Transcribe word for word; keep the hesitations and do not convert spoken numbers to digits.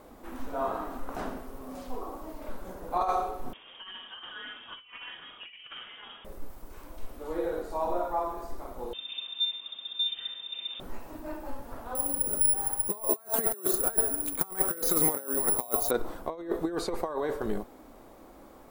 Uh, the way to solve that problem is to come close. Well, last week there was a comment, criticism, whatever you want to call it, said, oh, you're, we were so far away from you.